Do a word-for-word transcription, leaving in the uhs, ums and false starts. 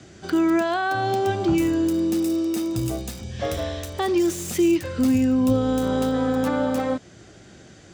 around you, and you'll see who you are.